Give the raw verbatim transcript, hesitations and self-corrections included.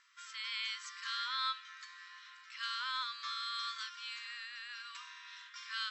Says come, come all of you. Come